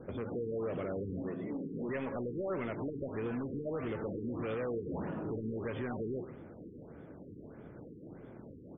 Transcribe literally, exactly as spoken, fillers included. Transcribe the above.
Eso es deuda para adelante. Digamos, a lo claro, con la flota quedó muy claro que los compromisos de deuda de comunicación anterior